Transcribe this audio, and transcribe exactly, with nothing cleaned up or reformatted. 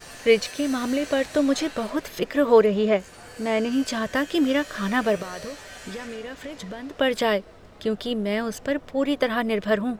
Fridge के मामले पर तो मुझे बहुत फिक्र हो रही है। मैं नहीं चाहता कि मेरा खाना बर्बाद हो या मेरा फ्रिज बंद पड़ जाए, क्योंकि मैं उस पर पूरी तरह निर्भर हूँ।